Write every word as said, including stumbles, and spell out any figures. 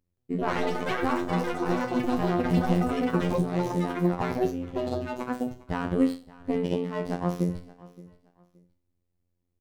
Dadurch können Inhalte aus dem